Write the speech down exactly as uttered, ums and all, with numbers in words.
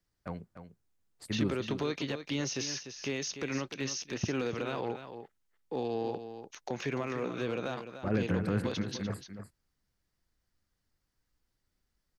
aún, aún. Sin Sí, duda, pero sin tú duda. puede que ya pienses qué es, pero no quieres decirlo de verdad o, o confirmarlo de verdad. Vale, Que pero lo entonces, puedes entonces, pensar. entonces-